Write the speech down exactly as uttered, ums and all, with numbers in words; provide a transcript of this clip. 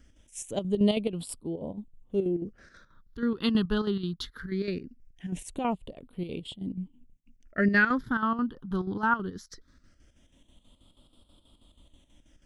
of the negative school who, through inability to create, have scoffed at creation, are now found the loudest